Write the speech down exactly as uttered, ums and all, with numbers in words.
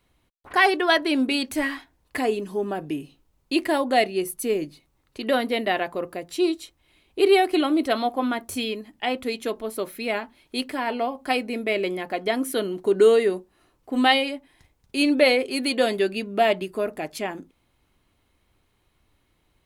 Ka idwa dhi Mbita ka in Homa Bay, ikawo gari e stage, tidonje ndara korka chich, iriyo kilomita moko matin, aito ichopo Sofia, ikalo ka idhi mbele nyaka Junction Kodoyo, kuma in be idhi donjo gi badi korka cham.